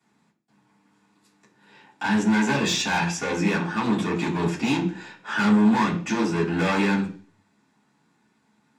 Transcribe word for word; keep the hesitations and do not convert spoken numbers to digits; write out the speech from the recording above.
از نظر شهرسازی هم همونطور که گفتیم حمومات جزء لاین